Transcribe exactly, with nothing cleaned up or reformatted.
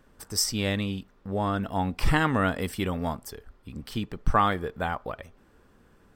to see anyone on camera if you don't want to. You can keep it private that way.